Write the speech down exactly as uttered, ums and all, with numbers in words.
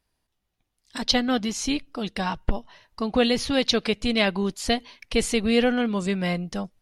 Accennò di sì col capo, con quelle sue ciocchettine aguzze che seguirono il movimento.